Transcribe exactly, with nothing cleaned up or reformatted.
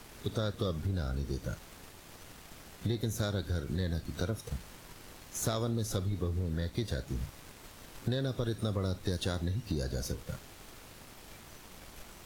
اتار تو اب بھی نہ آنے دیتا، لیکن سارا گھر نینا کی طرف تھا۔ ساون میں سبھی بہویں میکے جاتی ہیں، نینا پر اتنا بڑا اتیاچار نہیں کیا جا سکتا۔